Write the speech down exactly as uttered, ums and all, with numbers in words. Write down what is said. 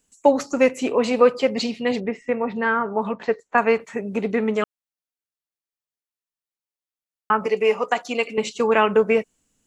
spoustu věcí o životě dřív, než by si možná mohl představit, kdyby měl a kdyby jeho tatínek nešťoural do věcí